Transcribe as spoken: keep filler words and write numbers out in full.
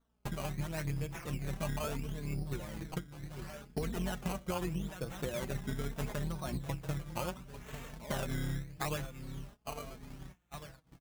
auseinandergesetzt und das nochmal ein bisschen geguckt. Und in der Tat, glaube ich nicht, dass der, dass die Deutschland noch einen Podcast braucht. Ähm, aber, aber